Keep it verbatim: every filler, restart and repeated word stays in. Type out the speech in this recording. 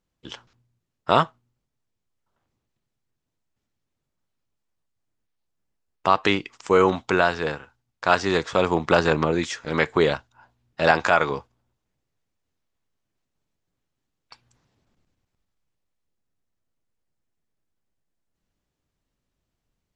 ¿Ah? Papi, fue un placer. Casi sexual, fue un placer, mejor dicho. Él me cuida. El encargo.